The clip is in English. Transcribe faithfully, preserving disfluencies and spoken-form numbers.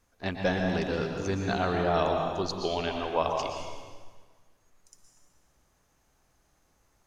and band leader Vin Arial was born in Milwaukee.